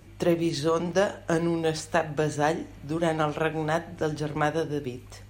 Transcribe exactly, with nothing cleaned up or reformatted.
Trebisonda en un estat vassall durant el regnat del germà de David.